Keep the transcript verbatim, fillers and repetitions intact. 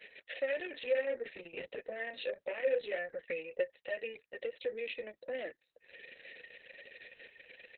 Phytogeography is the branch of biogeography that studies the distribution of plants.